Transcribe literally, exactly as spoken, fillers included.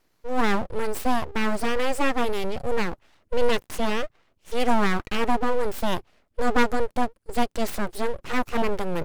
मुआव मोनसे बावजानाय जागायनायनि उनाव मीनाक्षीआ जिर'आव आरोबाव मोनसे नवागन्तुक जेकी श्रफजों फाव खालामदोंमोन।